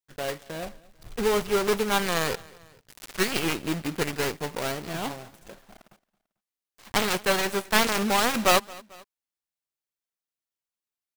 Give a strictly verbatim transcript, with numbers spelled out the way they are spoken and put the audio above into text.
besides that? Well, if you were living on the street, you'd be pretty grateful for it, you know? Anyway, so there's this guy named Maury Book.